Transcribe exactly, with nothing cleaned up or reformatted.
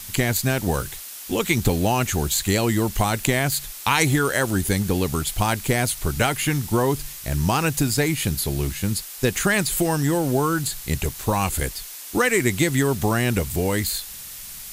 Podcast Network. Looking to launch or scale your podcast? I Hear Everything delivers podcast production, growth, and monetization solutions that transform your words into profit. Ready to give your brand a voice?